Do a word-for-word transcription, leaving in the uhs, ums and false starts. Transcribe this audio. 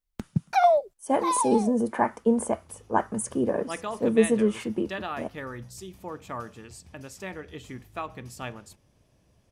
Certain seasons attract insects, like mosquitoes, like all so commandos, visitors should be Deadeye carried C four charges and the standard-issued Falcon silence.